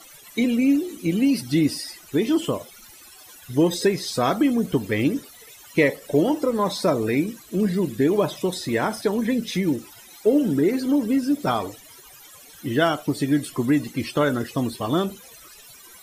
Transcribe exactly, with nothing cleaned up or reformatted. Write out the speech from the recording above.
e, li, e lhes disse, vejam só, vocês sabem muito bem que é contra nossa lei um judeu associar-se a um gentio, ou mesmo visitá-lo. Já conseguiu descobrir de que história nós estamos falando?